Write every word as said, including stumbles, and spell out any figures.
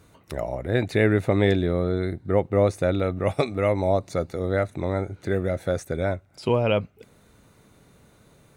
Ja, det är en trevlig familj och bra, bra ställe och bra, bra mat. Så att, och vi har haft många trevliga fester där. Så är det.